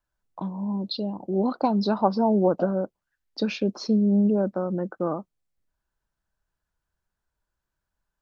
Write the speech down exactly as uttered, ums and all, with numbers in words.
哦，这样，我感觉好像我的就是听音乐的那个